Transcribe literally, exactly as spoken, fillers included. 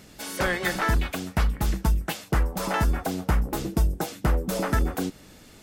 Sing it.